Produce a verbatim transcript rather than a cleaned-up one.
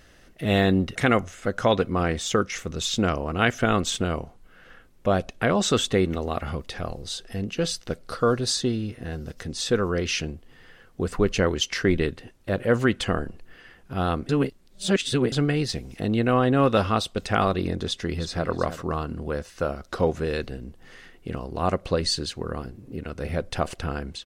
And kind of, I called it my search for the snow, and I found snow. But I also stayed in a lot of hotels, and just the courtesy and the consideration with which I was treated at every turn, um, it was amazing. And, you know, I know the hospitality industry has had a rough run with uh, COVID, and, you know, a lot of places were on, you know, they had tough times.